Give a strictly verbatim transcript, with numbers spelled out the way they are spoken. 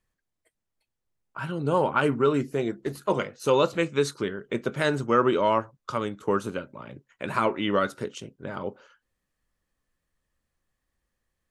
I don't know. I really think it's okay. So let's make this clear. It depends where we are coming towards the deadline and how Erod's pitching. Now,